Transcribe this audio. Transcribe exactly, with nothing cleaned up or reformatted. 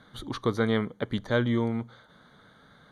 z uszkodzeniem epitelium,